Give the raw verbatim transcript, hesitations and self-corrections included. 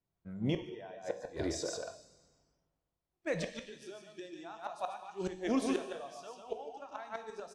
mil reais a inscrição. O pedido de exame de D N A faz parte do recurso de apelação contra a indenização